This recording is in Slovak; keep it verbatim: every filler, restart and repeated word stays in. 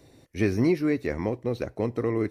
že znižujete hmotnosť a kontrolujete